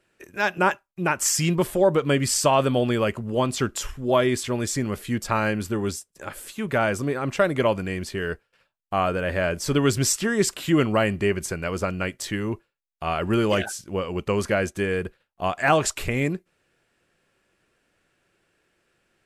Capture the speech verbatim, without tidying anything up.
not not not seen before, but maybe saw them only like once or twice, or only seen them a few times. There was a few guys. Let me. I'm trying to get all the names here uh, that I had. So there was Mysterious Q and Ryan Davidson. That was on night two. Uh, I really liked yeah. what, what those guys did. Uh, Alex Kane.